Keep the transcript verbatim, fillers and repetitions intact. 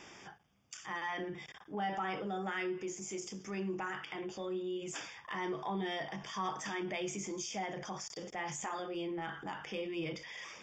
Um, whereby it will allow businesses to bring back employees um, on a, a part-time basis and share the cost of their salary in that, that period.